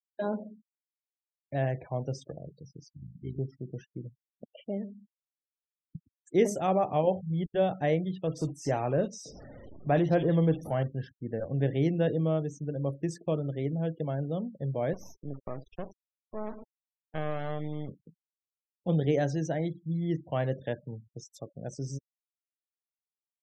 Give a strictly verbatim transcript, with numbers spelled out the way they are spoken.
Ja. Äh, Counter-Strike, das ist ein Ego-Shooter-Spiel. Okay. Ist aber auch wieder eigentlich was Soziales, weil ich halt immer mit Freunden spiele. Und wir reden da immer, wir sind dann immer auf Discord und reden halt gemeinsam im Voice, im Voice-Chat. Ja. Ähm, und re- also es ist eigentlich wie Freunde treffen, das Zocken. Also es ist